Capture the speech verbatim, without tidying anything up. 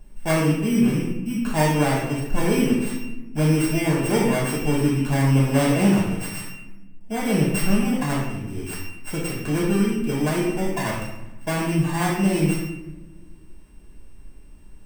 Friday evening, he called Radcliffe police. When this war was over, I suppose he'd be calling them red anarchists. What an eternal outing is, such a glittery, delightful art, finding hard names